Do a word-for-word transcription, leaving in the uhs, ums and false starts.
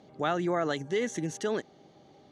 While you are like this, you can still